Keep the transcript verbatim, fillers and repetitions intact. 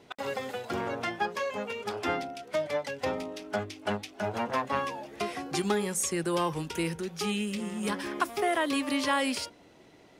De manhã cedo ao romper do dia, a feira livre já está.